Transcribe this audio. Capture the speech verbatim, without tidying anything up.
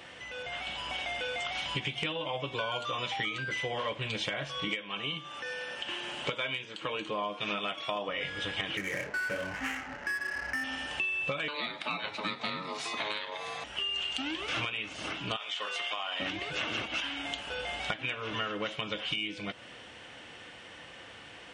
If you kill all the globs on the screen before opening the chest, you get money. But that means there's probably globs in the left hallway, which I can't do yet, so... But like... money's not in short supply. I can never remember which ones are keys and which...